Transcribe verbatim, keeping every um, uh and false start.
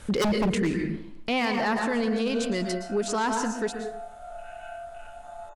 infantry, and after an engagement which lasted for